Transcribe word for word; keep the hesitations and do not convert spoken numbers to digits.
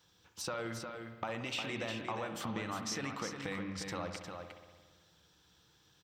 So, so I initially then I went from being like silly quick things to like to like